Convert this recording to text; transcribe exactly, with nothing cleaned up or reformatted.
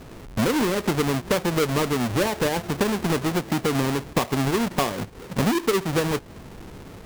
Maniac is an insufferable mugging jackass pretending to visit people known as fucking retards, and he faces endless